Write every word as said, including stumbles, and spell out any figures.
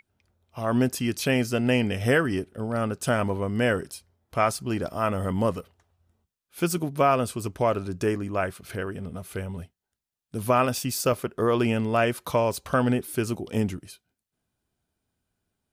Armintia changed her name to Harriet around the time of her marriage, possibly to honor her mother. Physical violence was a part of the daily life of Harriet and her family. The violence she suffered early in life caused permanent physical injuries.